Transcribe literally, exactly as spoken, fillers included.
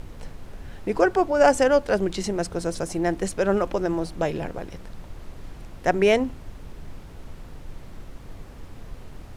Mi cuerpo puede hacer otras muchísimas cosas fascinantes, pero no podemos bailar ballet. También